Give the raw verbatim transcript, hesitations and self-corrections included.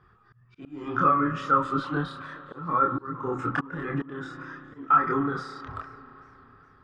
She encouraged selflessness and hard work over competitiveness and idleness.